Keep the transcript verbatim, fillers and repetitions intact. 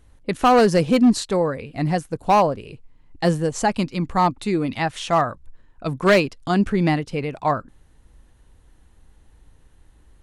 It follows a hidden story and has the quality, as the second impromptu in F sharp, of great, unpremeditated art.